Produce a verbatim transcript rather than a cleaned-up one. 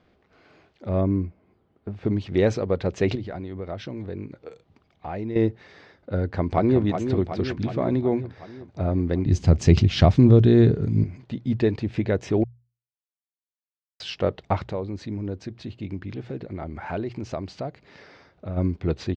Ähm, für mich wäre es aber tatsächlich eine Überraschung, wenn eine äh, Kampagne, Kampagne, wie jetzt zurück Kampagne, zur Spielvereinigung, Kampagne, Kampagne, ähm, wenn die es tatsächlich schaffen würde, die Identifikation statt achttausendsiebenhundertsiebzig gegen Bielefeld an einem herrlichen Samstag ähm, plötzlich